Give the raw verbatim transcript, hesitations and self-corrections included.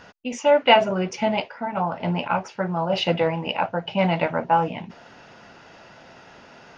He served as a lieutenant colonel in the Oxford Militia during the Upper Canada Rebellion.